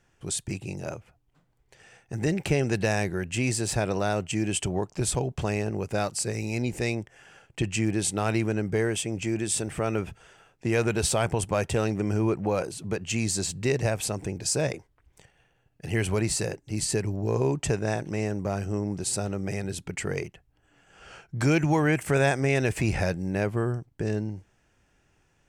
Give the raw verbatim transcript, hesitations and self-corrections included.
was speaking of. And then came the dagger. Jesus had allowed Judas to work this whole plan without saying anything to Judas, not even embarrassing Judas in front of the other disciples by telling them who it was. But Jesus did have something to say. And here's what he said. He said, "Woe to that man by whom the Son of Man is betrayed. Good were it for that man if he had never been